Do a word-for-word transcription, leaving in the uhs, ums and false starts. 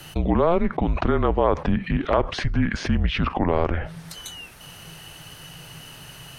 Angolare con tre navate e abside semicircolare.